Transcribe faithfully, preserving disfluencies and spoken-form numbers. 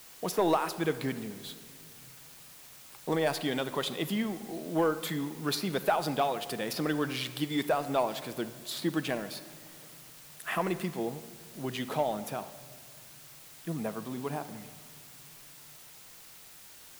What's the last bit of good news? Let me ask you another question. If you were to receive one thousand dollars today, somebody were to just give you one thousand dollars because they're super generous, how many people would you call and tell? You'll never believe what happened to me.